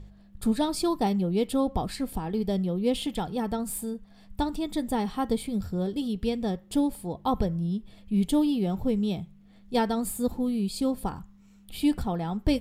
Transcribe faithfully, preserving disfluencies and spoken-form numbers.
主张修改纽约州保释法律的纽约市长亚当斯，当天正在哈德逊河另一边的州府奥本尼与州议员会面。亚当斯呼吁修法需考量被